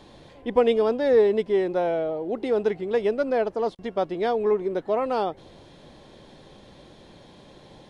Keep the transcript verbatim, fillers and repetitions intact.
இப்போ நீங்கள் வந்து இன்னைக்கு இந்த ஊட்டி வந்திருக்கீங்களா, எந்தெந்த இடத்துல சுற்றி பார்த்தீங்க? உங்களுக்கு இந்த கொரோனா